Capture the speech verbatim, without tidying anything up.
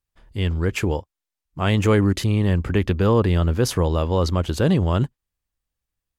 in ritual. I enjoy routine and predictability on a visceral level as much as anyone,